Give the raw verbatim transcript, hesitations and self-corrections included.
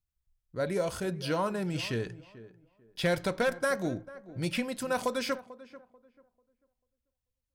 ولی آخه جا نمیشه. چرت و پرت نگو. میکی میتونه خودشو